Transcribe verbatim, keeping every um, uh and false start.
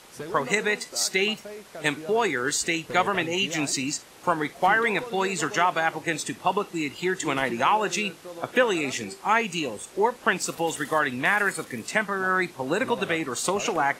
prohibit state employers, state government agencies, from requiring employees or job applicants to publicly adhere to an ideology, affiliations, ideals, or principles regarding matters of contemporary political debate or social act